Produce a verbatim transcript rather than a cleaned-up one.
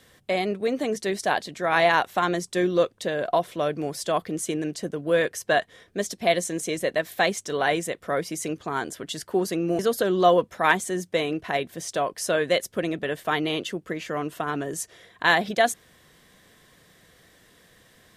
And when things do start to dry out, farmers do look to offload more stock and send them to the works. But Mister Patterson says that they've faced delays at processing plants, which is causing more. There's also lower prices being paid for stock, so that's putting a bit of financial pressure on farmers. Uh, he does...